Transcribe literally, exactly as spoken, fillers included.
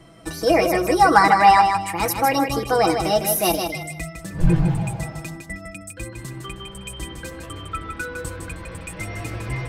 Here is a real monorail, transporting people in a big city.